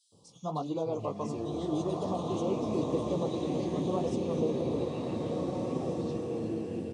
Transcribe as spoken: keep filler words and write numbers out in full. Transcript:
మా మంజుల గారు పర్ఫార్మెన్స్ ఏదైతే మనకి ఏదైతే మనకి మంచి మనసులో ఉండేది